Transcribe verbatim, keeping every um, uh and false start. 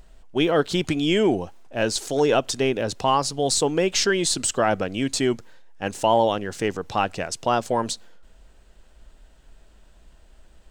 We are keeping you as fully up to date as possible, so make sure you subscribe on YouTube and follow on your favorite podcast platforms.